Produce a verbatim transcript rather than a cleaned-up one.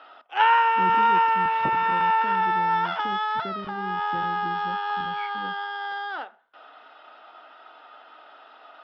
Yagize ati “Umushinga watangiriye mu Mujyi wa Kigali ari igerageza ku mashuri atatu.